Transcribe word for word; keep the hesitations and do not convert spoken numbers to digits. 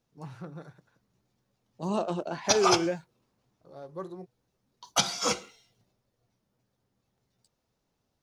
اه حلو ده برضه ممكن